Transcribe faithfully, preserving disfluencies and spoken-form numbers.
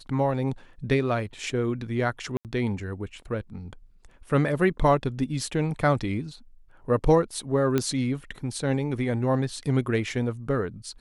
Next morning, daylight showed the actual danger which threatened. From every part of the eastern counties, reports were received concerning the enormous immigration of birds,